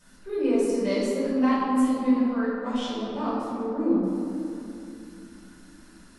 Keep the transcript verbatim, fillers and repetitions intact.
Previous to this, the combatants had been heard rushing about through the room.